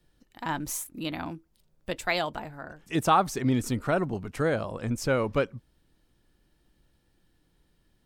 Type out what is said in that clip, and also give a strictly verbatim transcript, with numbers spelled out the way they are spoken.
um, you know, betrayal by her. It's obvious. I mean, it's an incredible betrayal. And so, but